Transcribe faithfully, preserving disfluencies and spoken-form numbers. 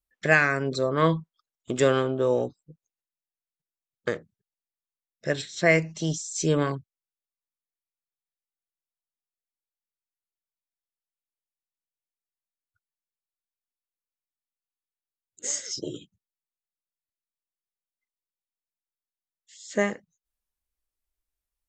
pranzo, no? Il giorno dopo. Eh, perfettissimo. Sì. Se